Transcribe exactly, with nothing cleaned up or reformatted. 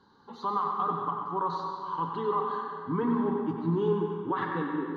صنع اربع فرص خطيره، منهم اثنين واحده